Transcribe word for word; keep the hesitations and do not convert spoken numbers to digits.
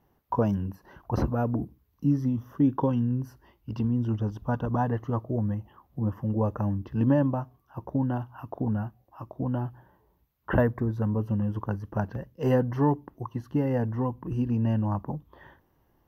coins, kwa sababu hizi free coins it means utazipata baada tu ya kuwa umefungua account. Remember, hakuna hakuna hakuna cryptos ambazo unaweza kuzipata. Airdrop, ukisikia airdrop hili neno hapo,